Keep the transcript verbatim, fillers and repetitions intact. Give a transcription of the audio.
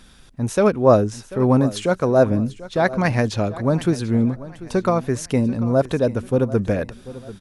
And so it was, for when it struck eleven, Jack my Hedgehog went to his room, took off his skin, and left it at the foot of the bed.